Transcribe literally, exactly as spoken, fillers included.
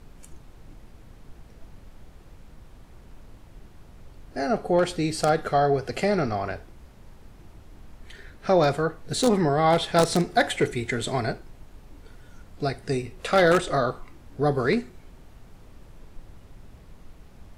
And of course the sidecar with the cannon on it. However, the Silver Mirage has some extra features on it, like the tires are rubbery,